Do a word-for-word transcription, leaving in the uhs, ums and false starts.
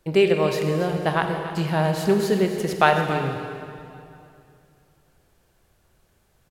En del af vores ledere, der har det, de har snuset lidt til spejderlivet.